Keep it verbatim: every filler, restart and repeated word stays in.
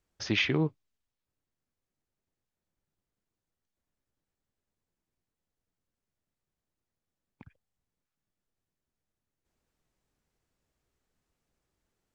Assistiu?